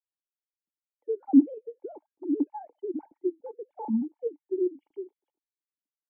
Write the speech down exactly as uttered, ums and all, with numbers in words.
To complete the task, we refer to Max's brother Tom hastily introduced.